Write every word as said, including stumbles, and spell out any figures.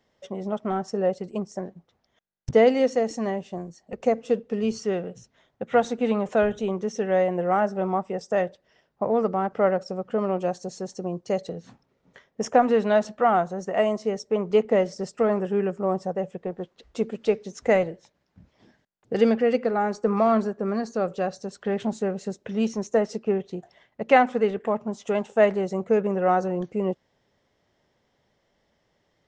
is not an isolated incident. Daily assassinations, a captured police service, the prosecuting authority in disarray, and the rise of a mafia state are all the byproducts of a criminal justice system in tatters. This comes as no surprise, as the A N C has spent decades destroying the rule of law in South Africa to protect its cadres. The Democratic Alliance demands that the Minister of Justice, Correctional Services, Police and State Security account for their department's joint failures in curbing the rise of impunity.